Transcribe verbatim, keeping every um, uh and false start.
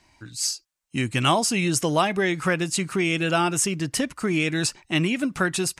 You can also use the library credits you create at Odyssey to tip creators and even purchase